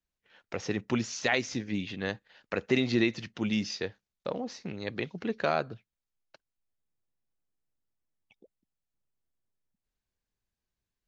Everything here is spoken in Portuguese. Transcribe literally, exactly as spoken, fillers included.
Pra serem policiais civis, né? Pra terem direito de polícia. Então, assim, é bem complicado.